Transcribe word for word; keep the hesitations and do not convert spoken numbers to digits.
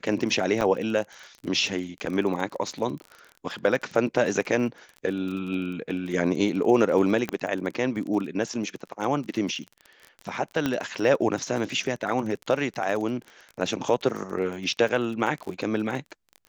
كان تمشي عليها والا مش هيكملوا معاك اصلا، واخد بالك. فانت اذا كان ال... ال... يعني ايه الاونر او الملك بتاع المكان بيقول الناس اللي مش بتتعاون بتمشي، فحتى اللي اخلاقه نفسها ما فيش فيها تعاون هيضطر يتعاون علشان خاطر يشتغل معاك ويكمل معاك.